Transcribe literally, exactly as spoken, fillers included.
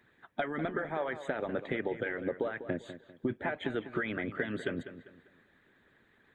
I remember how I sat on the table there in the blackness, with patches of green and crimson.